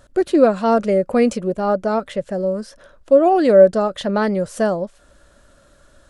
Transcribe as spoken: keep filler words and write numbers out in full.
But you are hardly acquainted with our Darkshire fellows, for all you're a Darkshireman yourself.